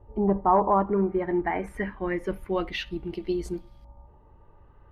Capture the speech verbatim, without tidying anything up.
In der Bauordnung wären weiße Häuser vorgeschrieben gewesen.